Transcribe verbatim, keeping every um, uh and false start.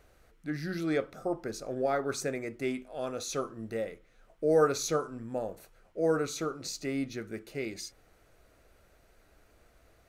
There's usually a purpose on why we're setting a date on a certain day, or at a certain month, or at a certain stage of the case.